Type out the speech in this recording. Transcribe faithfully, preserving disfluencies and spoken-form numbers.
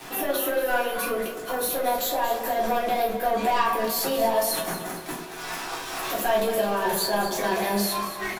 First we're going to post to that side because I wanted to go back and see us. If I do get a lot of subs, that is.